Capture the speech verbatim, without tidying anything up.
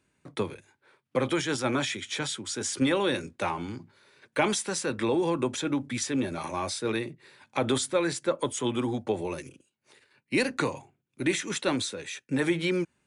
Protože za našich časů se smělo jen tam, kam jste se dlouho dopředu písemně nahlásili a dostali jste od soudruhů povolení. Jirko, když už tam seš, nevidím